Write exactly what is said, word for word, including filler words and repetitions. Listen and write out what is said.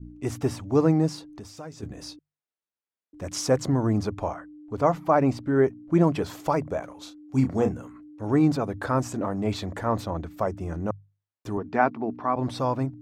It's this willingness, decisiveness, that sets Marines apart. With our fighting spirit, we don't just fight battles, we win them. Marines are the constant our nation counts on to fight the unknown. Through adaptable problem solving,